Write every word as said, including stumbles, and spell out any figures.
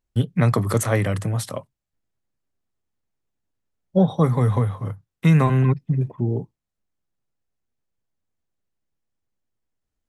え、なんか部活入られてました？あ、はいはいはいはい。え、何の種目を？